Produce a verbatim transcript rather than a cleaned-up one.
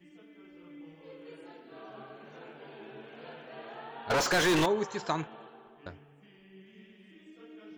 Расскажи новости Санкт-Петербурга.